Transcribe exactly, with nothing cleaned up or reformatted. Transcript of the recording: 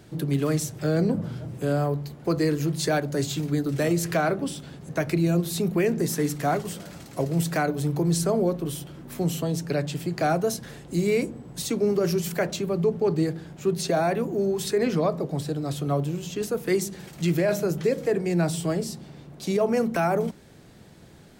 milhões ano, o Poder Judiciário está extinguindo dez cargos e está criando cinquenta e seis cargos, alguns cargos em comissão, outros funções gratificadas, e, segundo a justificativa do Poder Judiciário, o C N J, o Conselho Nacional de Justiça, fez diversas determinações que aumentaram